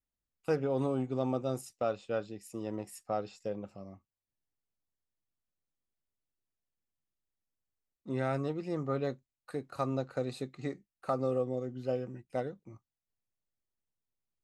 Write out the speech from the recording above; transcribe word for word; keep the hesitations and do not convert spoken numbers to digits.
Tabii onu uygulamadan sipariş vereceksin, yemek siparişlerini falan. Ya ne bileyim, böyle k- kanla karışık kan aromalı güzel yemekler yok mu?